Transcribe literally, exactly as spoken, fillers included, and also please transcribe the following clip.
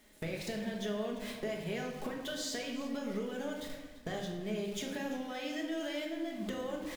Mechten het zoon, de heel quintus side will be ruined. There's nature have lied in your in the dawn.